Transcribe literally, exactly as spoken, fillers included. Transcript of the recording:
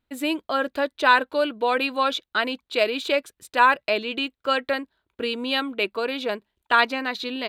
Amazing earth charcoal body wash आनी CherishX star LED curtain premium decoration ताजें नाशिल्ले.